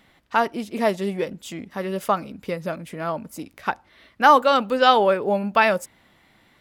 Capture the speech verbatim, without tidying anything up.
他一一开始就是远距，他就是放影片上去，然后我们自己看。然后我根本不知道我我们班有